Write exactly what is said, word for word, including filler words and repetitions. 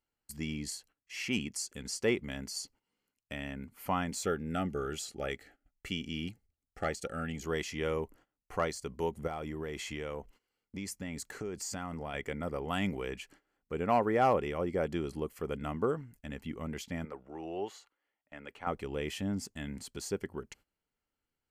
these sheets and statements and find certain numbers like P E, price to earnings ratio, price to book value ratio. These things could sound like another language, but in all reality, all you got to do is look for the number. And if you understand the rules and the calculations and specific return